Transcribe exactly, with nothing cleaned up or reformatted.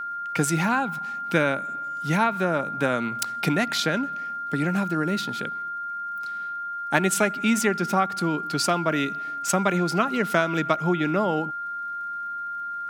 Because you have the you have the, the connection, but you don't have the relationship. And it's like easier to talk to, to somebody, somebody who's not your family, but who you know.